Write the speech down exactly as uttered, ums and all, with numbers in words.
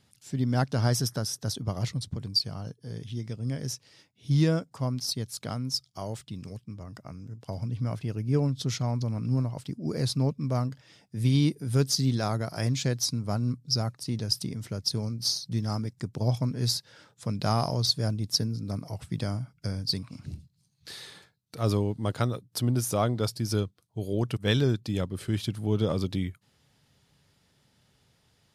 Für die Märkte heißt es, dass das Überraschungspotenzial äh, hier geringer ist. Hier kommt es jetzt ganz auf die Notenbank an. Wir brauchen nicht mehr auf die Regierung zu schauen, sondern nur noch auf die U S-Notenbank. Wie wird sie die Lage einschätzen? Wann sagt sie, dass die Inflationsdynamik gebrochen ist? Von da aus werden die Zinsen dann auch wieder äh, sinken. Also man kann zumindest sagen, dass diese rote Welle, die ja befürchtet wurde, also die